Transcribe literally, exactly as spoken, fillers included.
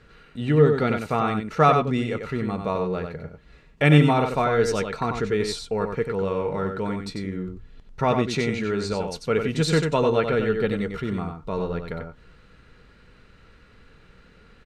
you are going to find probably a prima balalaika. Any modifiers like contrabass or piccolo are going to probably change your results. But if you just search balalaika, you're getting a prima balalaika.